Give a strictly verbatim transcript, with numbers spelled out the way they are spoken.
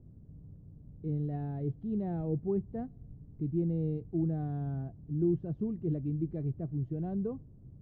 en la esquina opuesta, que tiene una luz azul, que es la que indica que está funcionando.